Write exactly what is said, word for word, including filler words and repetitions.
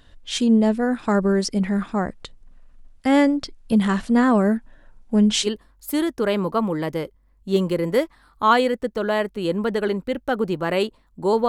she never harbors in her heart. And in half an hour, when she... சிறு துறைமுகம் உள்ளது. இங்கிருந்து ஆயிரத்து தொள்ளாயிரத்து எண்பதுகளின் பிற்பகுதி வரை கோவா